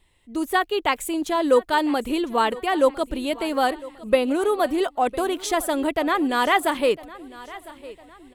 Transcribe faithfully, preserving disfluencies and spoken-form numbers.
दुचाकी टॅक्सींच्या लोकांमधील वाढत्या लोकप्रियतेवर बेंगळुरूमधील ऑटो रिक्षा संघटना नाराज आहेत.